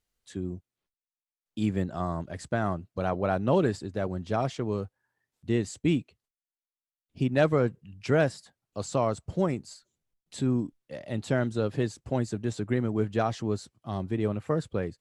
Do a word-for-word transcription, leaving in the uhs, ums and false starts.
to even um, expound. But I, what I noticed is that when Joshua did speak, he never addressed Asar's points to in terms of his points of disagreement with Joshua's um, video in the first place.